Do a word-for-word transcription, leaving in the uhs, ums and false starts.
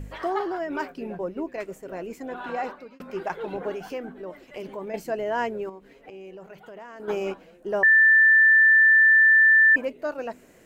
Todo lo demás que involucra que se realicen actividades turísticas, como por ejemplo el comercio aledaño, eh, los restaurantes, los directos relacionados